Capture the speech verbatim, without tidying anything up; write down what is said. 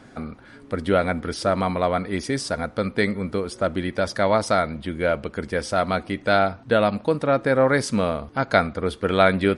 Perjuangan bersama melawan ISIS sangat penting untuk stabilitas kawasan, juga bekerja sama kita dalam kontraterorisme akan terus berlanjut